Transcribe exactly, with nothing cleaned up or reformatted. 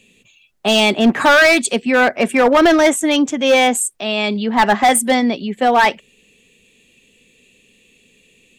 And encourage, if you're if you're a woman listening to this and you have a husband that you feel like